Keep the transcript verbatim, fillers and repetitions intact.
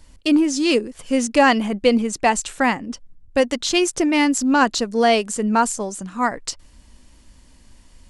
In his youth, his gun had been his best friend, but the chase demands much of legs and muscles and heart.